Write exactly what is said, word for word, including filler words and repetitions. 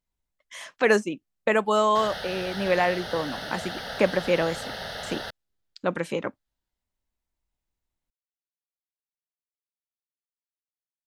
Pero sí, pero puedo eh, nivelar el tono, así que prefiero ese, sí, lo prefiero.